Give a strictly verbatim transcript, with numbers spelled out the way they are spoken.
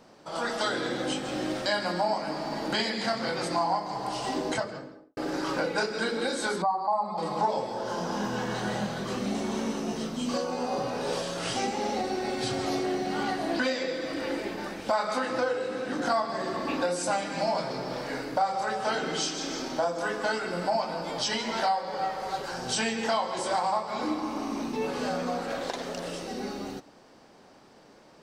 three thirty in the morning, me and Cuppy, this is my uncle, Cuppy. This is my mama's brother. Me, by three thirty, you called me that same morning. By three thirty, by three thirty in the morning, Gene called me. Gene called me and said, "How